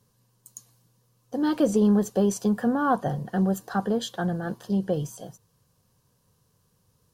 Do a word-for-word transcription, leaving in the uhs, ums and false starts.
The magazine was based in Carmarthen and was published on a monthly basis.